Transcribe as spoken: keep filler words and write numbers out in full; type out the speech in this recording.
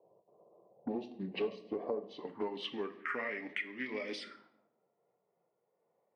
mostly just the heads of those who are trying to realize